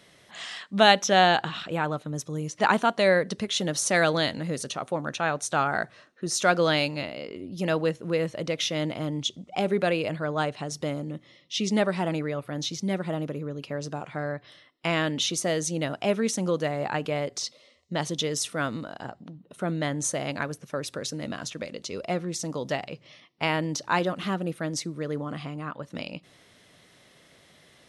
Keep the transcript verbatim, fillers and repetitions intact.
But uh, yeah, I love them as bullies. I thought their depiction of Sarah Lynn, who's a ch- former child star, who's struggling, you know, with, with addiction, and everybody in her life has been, she's never had any real friends. She's never had anybody who really cares about her. And she says, you know, every single day I get messages from uh, from men saying I was the first person they masturbated to every single day. And I don't have any friends who really want to hang out with me.